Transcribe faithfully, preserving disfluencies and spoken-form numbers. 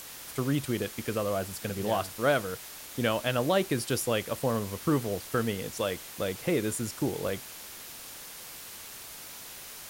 to retweet it because otherwise it's going to be yeah. lost forever, you know. And a like is just like a form of approval for me. It's like like hey, this is cool. Like